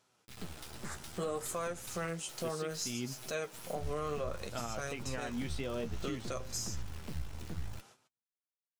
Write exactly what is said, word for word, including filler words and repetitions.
The five French tourists step over the excited uh, taking on U C L A the two tops.